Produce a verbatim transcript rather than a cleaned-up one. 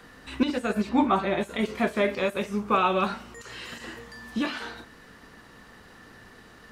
Nicht, dass er es nicht gut macht, er ist echt perfekt, er ist echt super, aber ja.